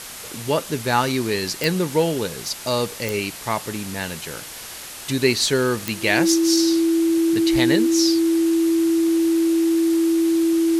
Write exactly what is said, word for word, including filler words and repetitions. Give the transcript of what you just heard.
what the value is and the role is of a property manager. Do they serve the guests, the tenants,